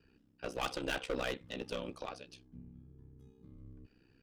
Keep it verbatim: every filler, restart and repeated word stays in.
Has lots of natural light and its own closet.